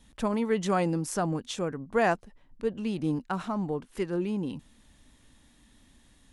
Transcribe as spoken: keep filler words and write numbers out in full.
Tony rejoined them somewhat short of breath, but leading a humbled Fidilini.